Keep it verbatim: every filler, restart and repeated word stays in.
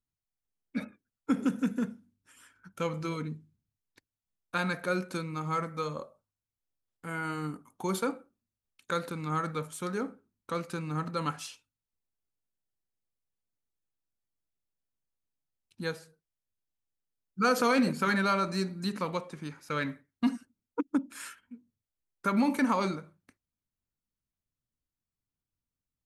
طب دوري. انا اكلت النهارده آه كوسه، اكلت النهارده فاصوليا، اكلت النهارده محشي. يس. لا ثواني ثواني، لا لا، دي دي اتلخبطت فيها، ثواني. طب ممكن هقول لك.